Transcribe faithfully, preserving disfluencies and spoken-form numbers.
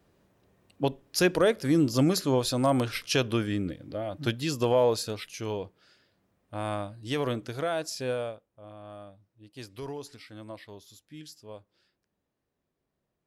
От цей проєкт, він замислювався нами ще до війни. Да? Тоді здавалося, що а, євроінтеграція, а, якесь дорослішання нашого суспільства